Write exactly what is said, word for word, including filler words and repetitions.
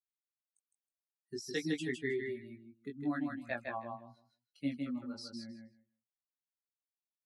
His signature greeting, "Good morning, Cavall," came from a listener.